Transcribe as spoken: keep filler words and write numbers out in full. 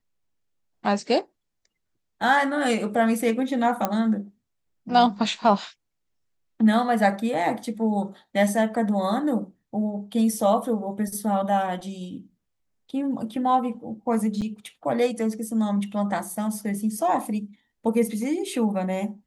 Mas o quê? Ah, não, eu, pra mim você ia continuar falando. Não, pode falar. Não, mas aqui é, tipo, nessa época do ano, o, quem sofre, o pessoal da, de, que, que move coisa de, tipo, colheita, eu esqueci o nome, de plantação, essas coisas assim, sofre, porque eles precisam de chuva, né?